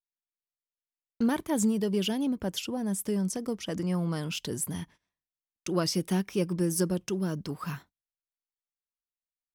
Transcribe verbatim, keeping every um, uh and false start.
Marta z niedowierzaniem patrzyła na stojącego przed nią mężczyznę. Czuła się tak, jakby zobaczyła ducha.